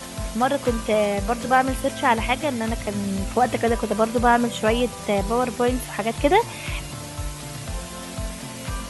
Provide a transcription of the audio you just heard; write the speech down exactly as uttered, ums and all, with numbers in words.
مرة كنت برضو بعمل سيرش على حاجة، ان انا كان في وقت كده كنت برضو بعمل شوية باوربوينت وحاجات كده،